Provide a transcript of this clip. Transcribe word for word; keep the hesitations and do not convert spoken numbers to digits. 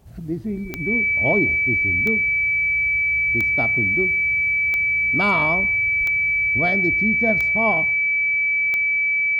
This will do? Oh yes, this will do. This cup will do. Now, when the teacher saw